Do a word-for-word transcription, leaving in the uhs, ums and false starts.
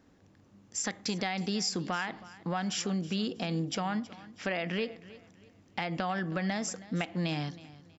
Satyendra Subat, Wan Shun Bee, and John Frederick Adolphus McNair.